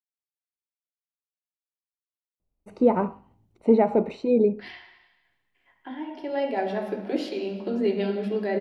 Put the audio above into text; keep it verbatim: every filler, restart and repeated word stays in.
Esquiar. Você já foi pro Chile? Ai, que legal, já fui pro Chile, inclusive, é um dos lugares